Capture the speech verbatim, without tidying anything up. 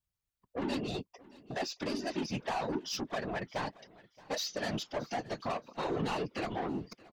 Una nit, després de visitar un supermercat, és transportat de cop a un altre món.